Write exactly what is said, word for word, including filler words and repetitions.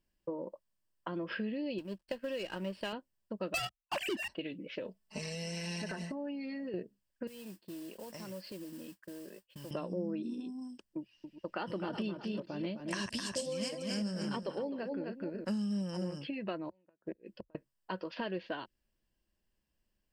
そうあの古いめっちゃ古いアメ車とかがしてるんですよ。へー。だからそういう雰囲気を楽しみに行く人が多いとか、あとまあビーチとかね、あビーチね、うん、あと音楽、うん、あのキューバの音楽とか、あとサルサ